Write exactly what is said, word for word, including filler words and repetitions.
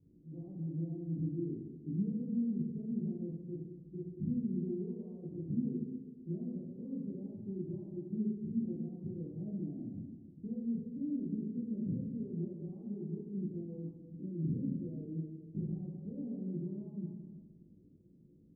God has wanted him to do. If you ever do any studies on this, this, this king, you'll realize that he was one of the first that actually brought the Jewish people back to their homeland. So what you're seeing is you're seeing a picture of what God was looking for in his day, to have foreigners around